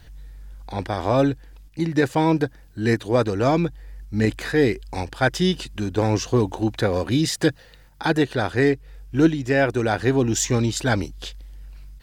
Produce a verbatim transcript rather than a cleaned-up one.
En parole, ils défendent les droits de l'homme, mais créent en pratique de dangereux groupes terroristes, a déclaré le leader de la révolution islamique.